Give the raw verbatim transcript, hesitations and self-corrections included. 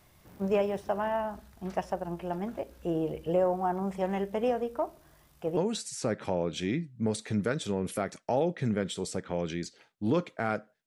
Un día yo estaba en casa tranquilamente y leo un anuncio en el periódico que dice... Most psychology, most conventional, in fact, all conventional psychologies look at